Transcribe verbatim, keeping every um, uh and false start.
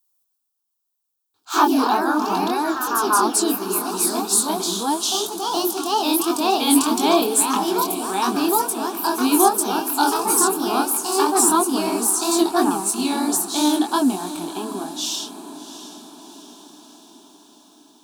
Have you ever wondered how to be fierce in English? In today's, in today's grammar, we will take a closer look at some ways to pronounce years in American English.